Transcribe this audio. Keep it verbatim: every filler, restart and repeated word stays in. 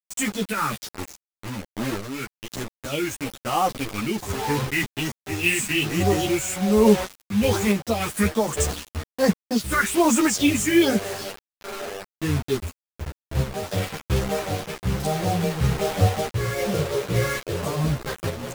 Superkaart. Duizend kaarten genoeg. Nieuwe smoel. Nog geen taart verkocht. Straks was ze misschien zuur. Denk ik.